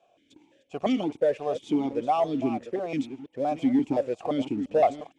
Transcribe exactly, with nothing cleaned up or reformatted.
Surprising specialists who have the knowledge and experience to answer your toughest questions. Plus,